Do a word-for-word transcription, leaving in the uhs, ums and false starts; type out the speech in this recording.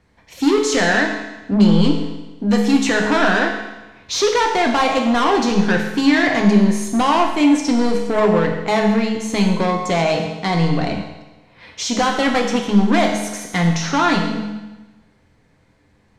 Future, me, the future her, she got there by acknowledging her fear and doing small things to move forward every single day anyway. She got there by taking risks and trying.